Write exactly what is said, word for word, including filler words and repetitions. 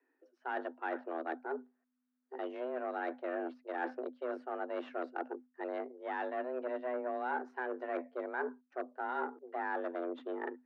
Sadece Python'a odaklan. Yani junior olarak girirsin, girersin. iki yıl sonra değişir o zaten. Hani diğerlerin gireceği yola sen direkt girmen çok daha değerli benim için yani.